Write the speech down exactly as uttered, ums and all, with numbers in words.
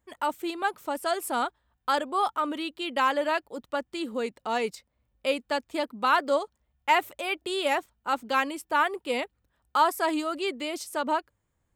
अफीमक फसलसँ अरबों अमरीकी डालरक उत्पत्ति होइत अछि, एहि तथ्यक बादो एफ ए टी एफ, अफगानिस्तानकेँ असहयोगी देशसभक